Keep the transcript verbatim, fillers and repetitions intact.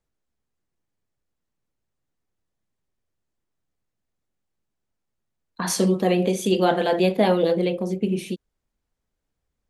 Assolutamente sì, guarda, la dieta è una delle cose più difficili.